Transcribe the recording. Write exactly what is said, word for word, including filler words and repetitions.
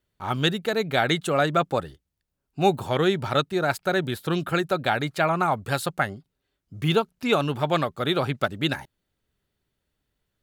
ଆମେରିକାରେ ଗାଡ଼ି ଚଳାଇବା ପରେ, ମୁଁ ଘରୋଇ ଭାରତୀୟ ରାସ୍ତାରେ ବିଶୃଙ୍ଖଳିତ ଗାଡ଼ି ଚାଳନା ଅଭ୍ୟାସ ପାଇଁ ବିରକ୍ତି ଅନୁଭବ ନକରି ରହିପାରିବି ନାହିଁ।